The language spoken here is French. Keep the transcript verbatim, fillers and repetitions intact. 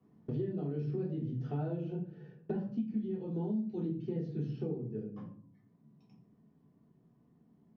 Vient dans le choix des vitrages, particulièrement pour les pièces chaudes.